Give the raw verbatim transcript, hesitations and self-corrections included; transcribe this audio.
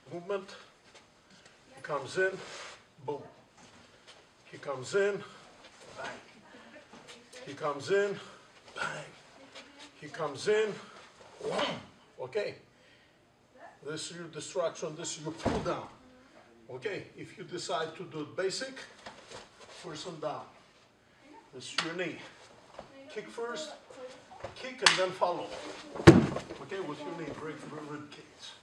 movement. He comes in, boom. He comes in, bang. He comes in, bang. He comes in, wham. Okay. This is your distraction, this is your pull down. Okay, if you decide to do basic, first and down. This is your knee. Kick first, kick and then follow. Okay, with your knee, break through rib cage.